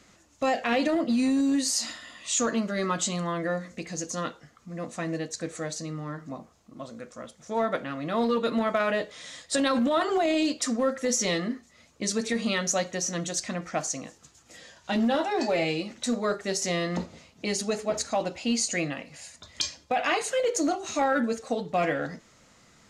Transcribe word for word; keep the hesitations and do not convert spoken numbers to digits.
But I don't use shortening very much any longer because it's not, we don't find that it's good for us anymore. Well, it wasn't good for us before, but now we know a little bit more about it. So now one way to work this in is with your hands like this, and I'm just kind of pressing it. Another way to work this in is with what's called a pastry knife. But I find it's a little hard with cold butter.